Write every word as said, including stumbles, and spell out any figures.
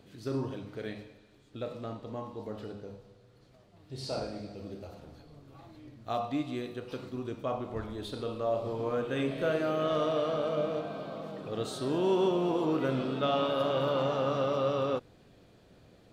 ज़रूर हेल्प करें। अल्लाह ताला हम तमाम को बढ़ चढ़ कर हिस्सा लेने की तौफीक अता फरमाए। आप दीजिए जब तक दुरूद पाक भी पढ़ लिए सल्लल्लाहु अलैका या रसूल अल्लाह।